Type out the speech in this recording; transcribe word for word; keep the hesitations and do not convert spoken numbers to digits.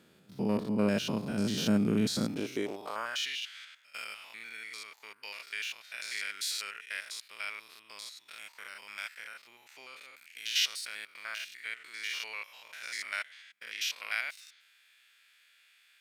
valójában ez is emlékszem, és más is. Ha minden igaz, akkor Bart és a Harry először játszott a vállalatban, aztán korábban már keretúk voltak, és aztán egy második mérkőzés, ahol a Harry már is talált.